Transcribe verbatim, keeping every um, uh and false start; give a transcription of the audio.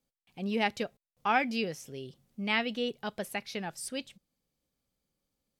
and you have to arduously navigate up a section of switch